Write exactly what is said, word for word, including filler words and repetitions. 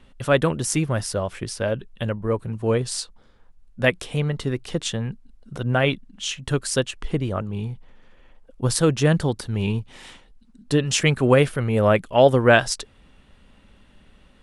"If I don't deceive myself," she said in a broken voice, "that came into the kitchen the night she took such pity on me, was so gentle to me, didn't shrink away from me like all the rest,